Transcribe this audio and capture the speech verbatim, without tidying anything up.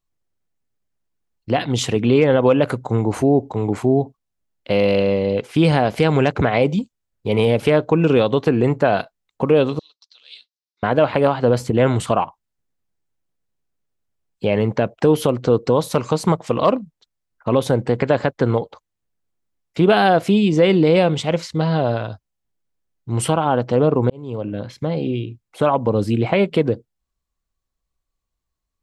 لا مش رجلين، انا بقول لك الكونج فو الكونج فو آه فيها فيها ملاكمة عادي. يعني هي فيها كل الرياضات اللي انت، كل الرياضات القتالية، ما عدا حاجة واحدة بس اللي هي المصارعة. يعني انت بتوصل ت- توصل خصمك في الارض، خلاص انت كده خدت النقطة. في بقى في زي اللي هي مش عارف اسمها، مصارعة على تقريبا روماني، ولا اسمها ايه، مصارعة برازيلي حاجة كده.